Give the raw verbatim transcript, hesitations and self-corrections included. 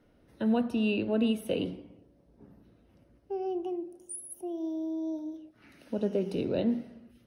And what do you, what do you see? I can see. What are they doing?